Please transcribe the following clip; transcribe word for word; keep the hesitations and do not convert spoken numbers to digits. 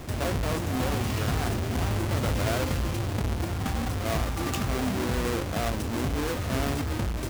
five thousand metal drag. Not that bad. Uh, six hundred um, movement. Um,